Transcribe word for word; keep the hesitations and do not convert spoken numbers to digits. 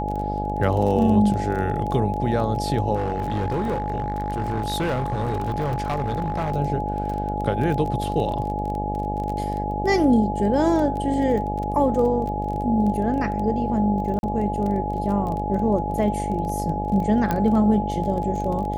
然后就是各种不一样的气候也都有，就是虽然可能有的地方差的没那么大，但是感觉也都不错啊。那你觉得就是澳洲，你觉得哪一个地方你觉得会就是比较，比如说我再去一次，你觉得哪个地方会值得就是说